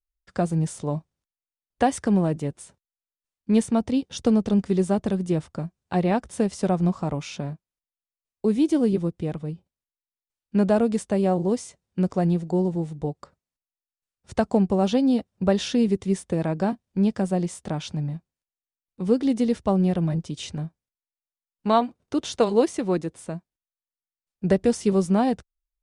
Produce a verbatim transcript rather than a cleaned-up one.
занесло. Таська молодец. Не смотри, что на транквилизаторах девка, а реакция все равно хорошая. Увидела его первой. На дороге стоял лось, наклонив голову вбок. В таком положении большие ветвистые рога не казались страшными. Выглядели вполне романтично. «Мам, тут что, лоси водятся?» Да пес его знает,